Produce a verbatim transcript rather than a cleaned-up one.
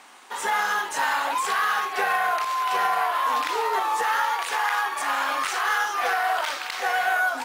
Downtown, town girl, girl. Downtown, town, town girl, girl.